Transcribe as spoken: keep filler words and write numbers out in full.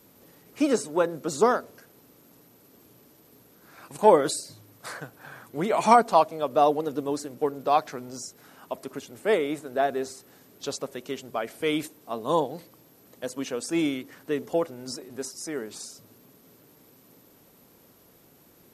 He just went berserk. Of course, we are talking about one of the most important doctrines of the Christian faith, and that is justification by faith alone, as we shall see the importance in this series.